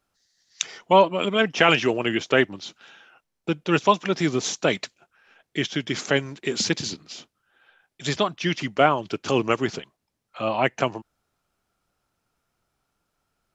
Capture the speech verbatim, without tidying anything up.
Well, let me challenge you on one of your statements. The, the responsibility of the state is to defend its citizens. It is not duty bound to tell them everything. Uh, I come from